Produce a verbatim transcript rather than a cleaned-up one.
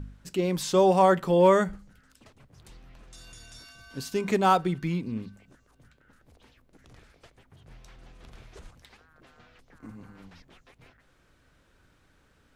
This game's so hardcore. This thing cannot be beaten.